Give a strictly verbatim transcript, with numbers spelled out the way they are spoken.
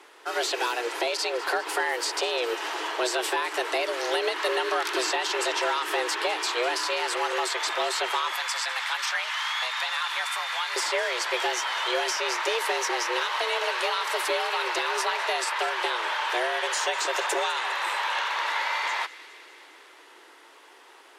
nervous about in facing Kirk Ferentz' team was the fact that they limit the number of possessions that your offense gets. U S C has one of the most explosive offenses in the country. They've been out here for one series because U S C's defense has not been able to get off the field on downs like this. Third down. Third and six at the twelve.